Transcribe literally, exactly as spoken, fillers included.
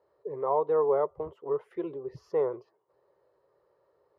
and all their weapons were filled with sand.